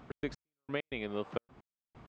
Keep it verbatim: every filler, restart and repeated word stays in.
sixteen remaining in the third.